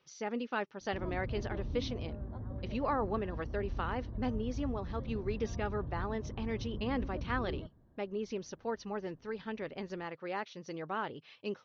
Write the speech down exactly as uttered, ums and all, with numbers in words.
seventy-five percent of Americans are deficient in. If you are a woman over thirty-five, magnesium will help you rediscover balance, energy, and vitality. Magnesium supports more than three hundred enzymatic reactions in your body, including